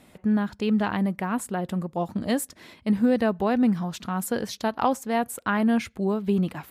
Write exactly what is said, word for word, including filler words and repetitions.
Nachdem da eine Gasleitung gebrochen ist. In Höhe der Bäuminghausstraße ist stadtauswärts eine Spur weniger.